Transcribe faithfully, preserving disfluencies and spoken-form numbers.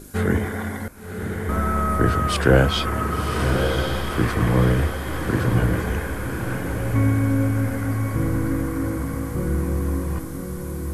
Free. Free from stress. Free from worry. Free from everything.